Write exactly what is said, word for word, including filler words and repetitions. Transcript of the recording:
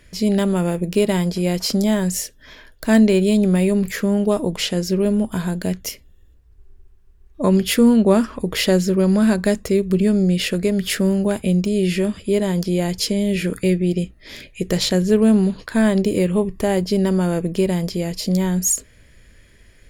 ziine amababi g'erangi ya kinyaatsi kandi eri enyuma y'omucungwa ogushazirwemu ahagati. Omucungwa ogushazirwemu ahagati guri omu maisho g'emicungwa endiijo y'erangi ya kyenju ebiri etashazirwemu kandi eriho obutaagi n'amababi g'erangi ya kinyaatsi.